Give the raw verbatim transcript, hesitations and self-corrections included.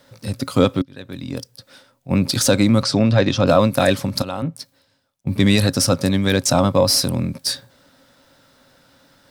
hat der Körper rebelliert. Und ich sage immer, Gesundheit ist halt auch ein Teil vom Talent. Und bei mir hat das halt dann nicht mehr zusammenpassen und